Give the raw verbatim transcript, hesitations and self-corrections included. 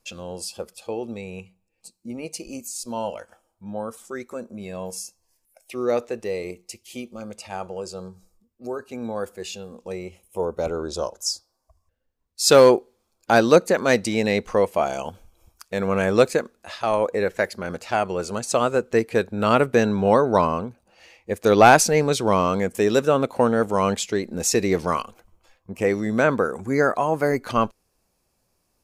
professionals have told me you need to eat smaller, more frequent meals throughout the day to keep my metabolism working more efficiently for better results. So I looked at my D N A profile, and when I looked at how it affects my metabolism, I saw that they could not have been more wrong if their last name was wrong, if they lived on the corner of Wrong Street in the city of Wrong. Okay, remember, we are all very complex.